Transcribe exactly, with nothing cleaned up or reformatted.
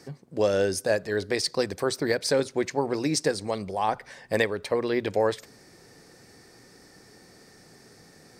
was that there was basically the first three episodes, which were released as one block, and they were totally divorced.